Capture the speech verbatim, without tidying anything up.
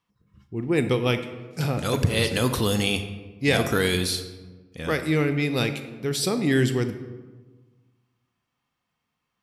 would win. But like, uh, no Pitt, no Clooney, yeah. no Cruz. Yeah. Right. You know what I mean? Like there's some years where the